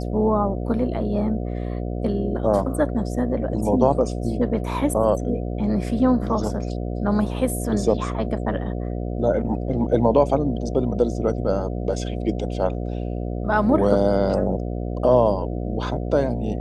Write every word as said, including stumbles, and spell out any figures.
الأسبوع وكل الأيام، الأطفال اه ذات نفسها دلوقتي الموضوع بقى مش شديد. بتحس اه إن في يوم فاصل، بالظبط لما يحسوا إن في بالظبط. حاجة فارقة. لا الم- الم- الموضوع فعلا بالنسبه للمدارس دلوقتي بقى بقى سخيف جدا فعلا. بقى و مرهق. اه وحتى يعني